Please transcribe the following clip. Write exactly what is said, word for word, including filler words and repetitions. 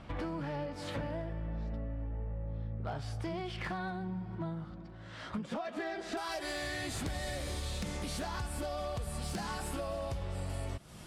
Du hältst fest, was dich krank macht. Und heute entscheide ich mich, ich lass los, ich lass los.